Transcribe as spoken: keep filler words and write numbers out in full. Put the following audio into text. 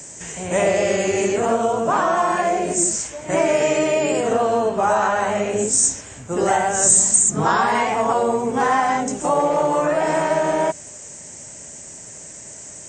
Edelweiss, Edelweiss, bless my homeland forever.